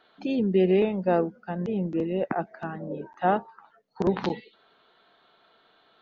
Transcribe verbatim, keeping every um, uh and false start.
Ndimbere ngaruka Ndimbere akanyita ku ruhu